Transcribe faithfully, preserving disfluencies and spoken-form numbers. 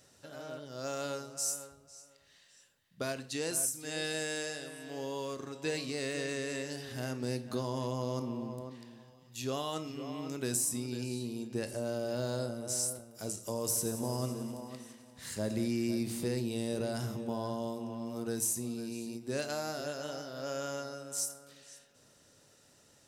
بر جسم مرده همگان جان رسیده است، از آسمان خلیفه رحمان رسیده است.